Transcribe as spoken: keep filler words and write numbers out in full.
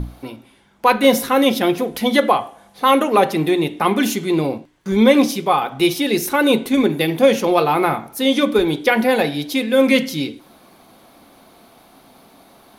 Paden Sani Shangshu Tenjaba, Sando La Jinduni, Tambul Shibino, Gumeng Shiba, Deshili Sani Tumen Demton Shawalana, Zenjo Bemi Jantela Yichi Lungeji.